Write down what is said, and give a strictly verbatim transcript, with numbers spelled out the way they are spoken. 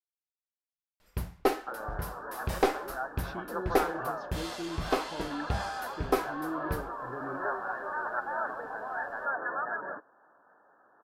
She also has written poems to New York women.